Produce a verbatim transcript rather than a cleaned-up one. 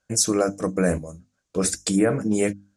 Pensu la problemon, post kiam ni ekkomencis.